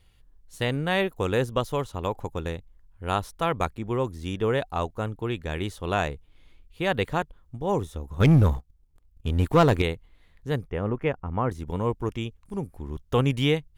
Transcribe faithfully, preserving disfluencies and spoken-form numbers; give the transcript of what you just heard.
চেন্নাইৰ কলেজ বাছৰ চালকসকলে ৰাস্তাৰ বাকীবোৰক যিদৰে আওকাণ কৰি গাড়ী চলায় সেয়া দেখাত বৰ জঘন্য। এনেকুৱা লাগে যেন তেওঁলোকে আমাৰ জীৱনৰ প্ৰতি কোনো গুৰুত্ব নিদিয়ে।